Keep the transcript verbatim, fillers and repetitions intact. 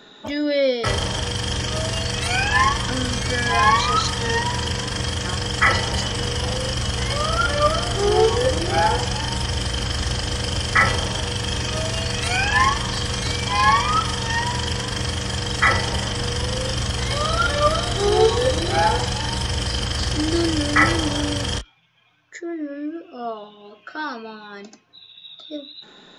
Do it. Oh, come on.